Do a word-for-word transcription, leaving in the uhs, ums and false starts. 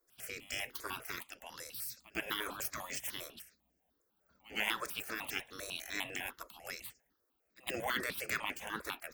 If he did contact the police, but now her story's changed. Why would he contact me and not the police? And where did she get my contact